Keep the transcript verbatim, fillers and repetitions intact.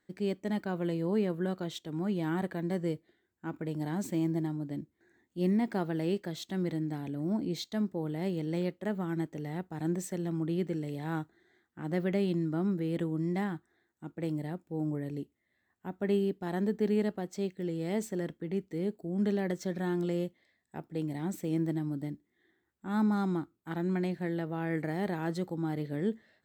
இதுக்கு எத்தனை கவலையோ எவ்வளோ கஷ்டமோ யார் கண்டது அப்படிங்கிறான் சேந்தன் அமுதன். என்ன கவலை கஷ்டம் இருந்தாலும் இஷ்டம் போல எல்லையற்ற வானத்தில் பறந்து செல்ல முடியுது இல்லையா, அதை விட இன்பம் வேறு உண்டா அப்படிங்கிறா பூங்குழலி. அப்படி பறந்து திரிகிற பச்சை கிளியை சிலர் பிடித்து கூண்டில் அடைச்சிடுறாங்களே அப்படிங்கிறான் சேந்தன் அமுதன். ஆமாம் ஆமாம், அரண்மனைகளில் வாழ்கிற ராஜகுமாரிகள்